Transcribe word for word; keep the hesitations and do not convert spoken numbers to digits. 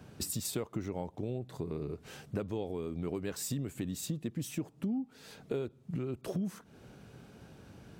investisseurs que je rencontre, euh, d'abord euh, me remercient, me félicitent, et puis surtout euh, euh, trouvent